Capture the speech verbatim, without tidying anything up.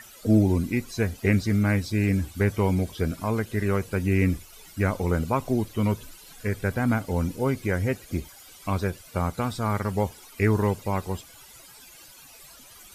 Kuulun itse ensimmäisiin vetoomuksen allekirjoittajiin ja olen vakuuttunut, että tämä on oikea hetki asettaa tasa-arvo Eurooppaa koskien